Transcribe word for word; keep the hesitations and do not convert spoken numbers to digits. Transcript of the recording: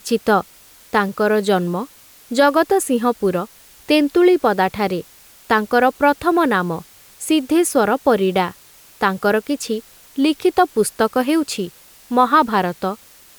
ନିଶ୍ଚିତ, ତାଙ୍କର ଜନ୍ମ ଜଗତସିଂହପୁର ତେନ୍ତୁଳିପଦାଠାରେ, ତାଙ୍କର ପ୍ରଥମ ନାମ ସିଦ୍ଧେଶ୍ୱର ପରିଡ଼ା, ତାଙ୍କର କିଛି ଲିଖିତ ପୁସ୍ତକ ହେଉଛି ମହାଭାରତ,